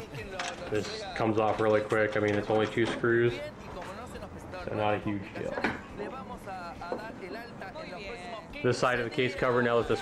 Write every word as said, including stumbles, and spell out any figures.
This comes off really quick. I mean, it's only two screws, so not a huge deal. This side of the case cover, now that this